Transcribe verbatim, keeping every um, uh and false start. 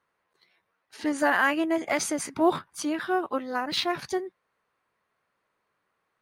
Für sein eigenes erstes Buch "Tiere und Landschaften.